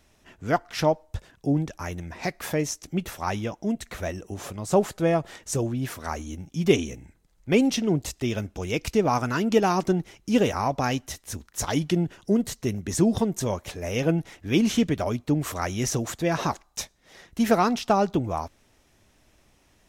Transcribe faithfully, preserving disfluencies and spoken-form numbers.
Workshop und einem Hackfest mit freier und quelloffener Software sowie freien Ideen. Menschen und deren Projekte waren eingeladen, ihre Arbeit zu zeigen und den Besuchern zu erklären, welche Bedeutung freie Software hat. Die Veranstaltung war